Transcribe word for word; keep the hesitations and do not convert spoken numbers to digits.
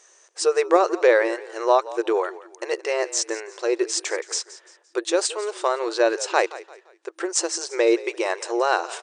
So they brought the bear in and locked the door, and it danced and played its tricks. But just when the fun was at its height, the princess's maid began to laugh.